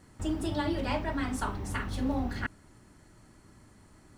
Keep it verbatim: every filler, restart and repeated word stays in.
จริงๆแล้วอยู่ได้ประมาณ สองถึงสาม ชั่วโมงค่ะ